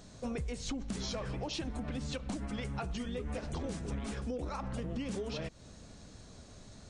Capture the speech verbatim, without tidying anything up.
Mais essoufflé, enchaîne couplet sur couplet, adieu les terres troublées. Mon rap me dérange.